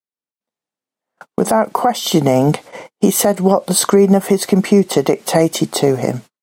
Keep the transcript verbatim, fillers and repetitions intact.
Without questioning, he said what the screen of his computer dictated to him.